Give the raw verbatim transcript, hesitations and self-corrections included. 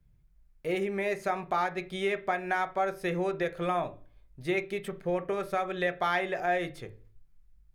एहिमे संपादकीय पन्ना पर सेहो देखलहुँ जे किछु फोटो सब लेपायल अछि।